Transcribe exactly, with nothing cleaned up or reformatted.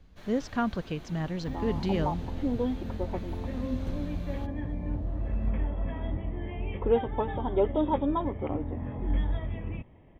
This complicates matters a good deal. 그래서 벌써 한 열 돈 사줬나 보더라, 이제.